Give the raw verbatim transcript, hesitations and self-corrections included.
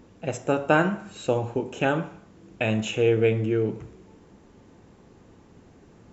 Esther Tan, Song Hoot Kiam and Chay Weng Yew.